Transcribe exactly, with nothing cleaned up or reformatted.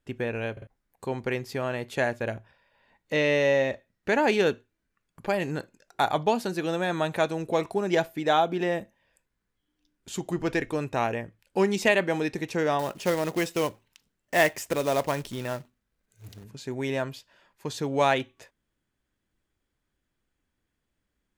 per comprensione, eccetera. E... Però io... Poi a Boston secondo me è mancato un qualcuno di affidabile su cui poter contare. Ogni serie abbiamo detto che c'avevamo, c'avevano questo extra dalla panchina. Mm-hmm. Fosse Williams, fosse White.